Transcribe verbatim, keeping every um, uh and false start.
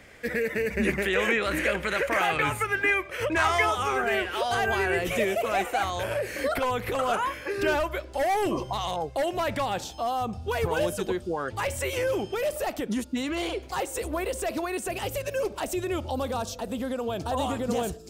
You feel me? Let's go for the pros. I'm going for the noob. No, all right. Oh, why did I do this to myself? Come on, come on. Help me. Oh, uh-oh. Oh my gosh. Um, wait, Pro, what is one, two, three, four. I see you. Wait a second. You see me? I see. Wait a second. Wait a second. I see the noob. I see the noob. Oh my gosh. I think you're gonna win. I think oh, you're gonna yes. win.